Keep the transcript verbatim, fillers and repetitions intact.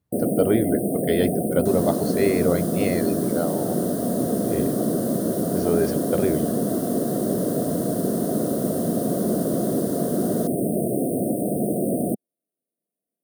Esto es terrible, porque ahí hay temperaturas bajo cero, hay nieve, digamos. Eh, eso debe ser terrible.